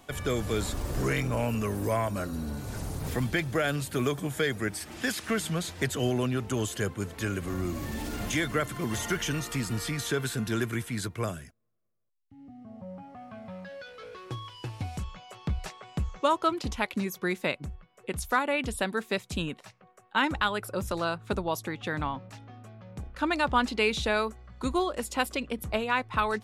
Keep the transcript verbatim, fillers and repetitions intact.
Leftovers, bring on the ramen. From big brands to local favorites, this Christmas, it's all on your doorstep with Deliveroo. Geographical restrictions, T's and C's, service and delivery fees apply. Welcome to Tech News Briefing. It's Friday, December fifteenth. I'm Alex Osala for The Wall Street Journal. Coming up on today's show, Google is testing its A I-powered